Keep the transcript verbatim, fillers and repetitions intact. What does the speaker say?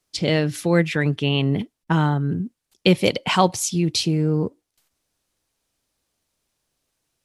for drinking, um, if it helps you to